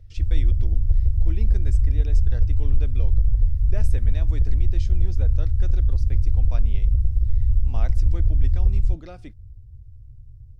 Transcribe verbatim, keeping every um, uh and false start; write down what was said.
și pe YouTube, cu link în descriere spre articolul de blog. De asemenea, voi trimite și un newsletter către prospecții companiei. Marți, voi publica un infografic